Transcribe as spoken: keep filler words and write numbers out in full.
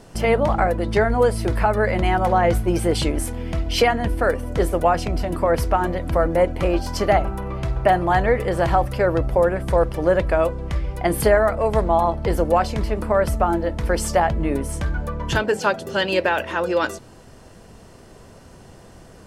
Table are the journalists who cover and analyze these issues. Shannon Firth is the Washington correspondent for MedPage Today. Ben Leonard is a healthcare reporter for Politico. And Sarah Overmall is a Washington correspondent for Stat News. Trump has talked plenty about how he wants